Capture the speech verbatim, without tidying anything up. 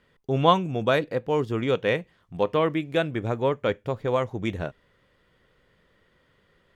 UMANG mobile এপৰ জৰিয়তে বতৰ বিজ্ঞান বিভাগৰ তথ্য সেৱাৰ সুবিধা